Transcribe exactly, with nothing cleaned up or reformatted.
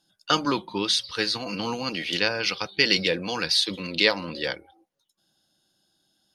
Un blockhaus présent non loin du village rappelle également la Seconde Guerre mondiale.